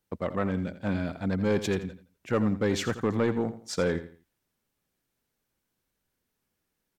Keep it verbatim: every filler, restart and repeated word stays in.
about running uh, an emerging drum and bass record label. So